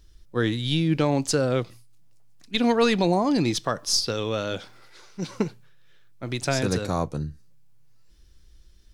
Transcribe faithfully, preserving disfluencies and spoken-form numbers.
where you don't uh, you don't really belong in these parts. So uh, might be time Silly to carbon.